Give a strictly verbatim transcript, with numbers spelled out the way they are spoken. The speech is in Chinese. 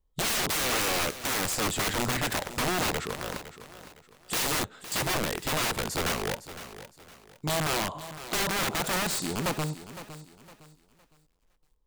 又到了大四学生开始找工作的时候，最近几乎每天都有粉丝问我：“妈妈，高中有个叫我喜欢的工。”